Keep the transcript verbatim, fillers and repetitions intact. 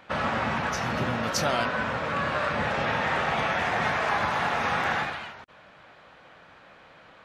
Take it on the turn.